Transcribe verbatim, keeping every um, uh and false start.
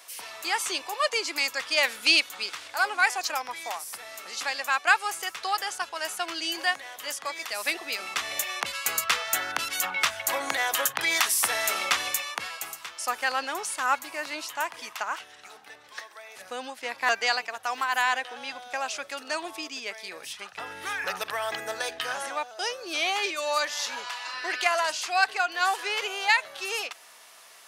E assim, como o atendimento aqui é V I P, ela não vai só tirar uma foto. A gente vai levar pra você toda essa coleção linda desse coquetel. Vem comigo. Só que ela não sabe que a gente tá aqui, tá? Vamos ver a cara dela, que ela tá uma arara comigo, porque ela achou que eu não viria aqui hoje. Vem cá. Mas eu apanhei hoje, porque ela achou que eu não viria aqui.